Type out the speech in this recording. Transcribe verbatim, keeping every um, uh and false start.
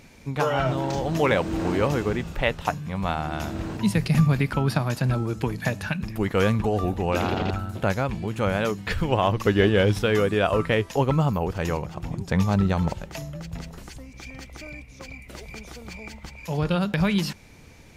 間咯，我冇理由背咗佢嗰啲 pattern 噶嘛。呢隻 game 嗰啲高手係真係會背 pattern， 背九因歌好過啦。大家唔好再喺度話我個樣樣衰嗰啲啦。OK， 我咁樣係咪好睇咗個頭？整翻啲音樂嚟。我覺得你可以